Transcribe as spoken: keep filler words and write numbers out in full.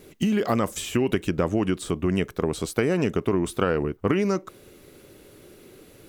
или она все-таки доводится до некоторого состояния, которое устраивает рынок,